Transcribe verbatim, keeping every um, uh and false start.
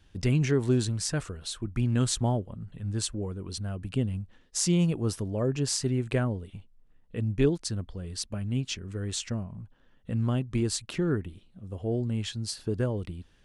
The danger of losing Sepphoris would be no small one in this war that was now beginning, seeing it was the largest city of Galilee, and built in a place by nature very strong, and might be a security of the whole nation's fidelity.